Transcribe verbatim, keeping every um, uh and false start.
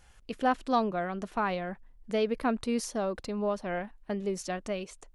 If left longer on the fire, they become too soaked in water and lose their taste.